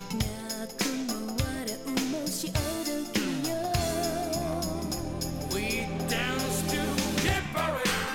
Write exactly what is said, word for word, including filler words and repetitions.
We dance to